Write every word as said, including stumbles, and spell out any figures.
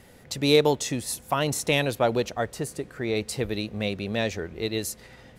to be able to find standards by which artistic creativity may be measured. It is